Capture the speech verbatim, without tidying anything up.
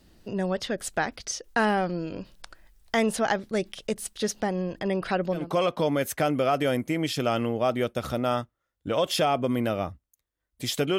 know what to expect. Um, and so I've like, it's just been an incredible... עם כל הקומץ כאן ברדיו האינטימי שלנו, רדיו התחנה, לעוד שעה במנהרה. תשתדלו